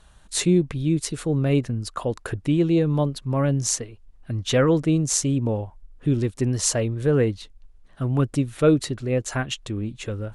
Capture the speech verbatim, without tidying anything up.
two beautiful maidens called Cordelia Montmorency and Geraldine Seymour, who lived in the same village and were devotedly attached to each other.